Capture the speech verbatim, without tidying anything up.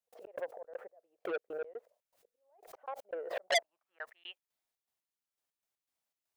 investigative reporter for W T O P News. If you like top news from W T O P,